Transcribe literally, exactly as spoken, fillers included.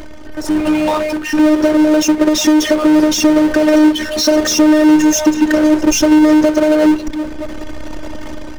Seleccionem justificare procediment de treball.